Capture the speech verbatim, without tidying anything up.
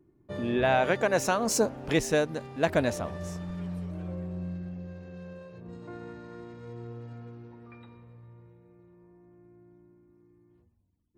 La reconnaissance précède la connaissance.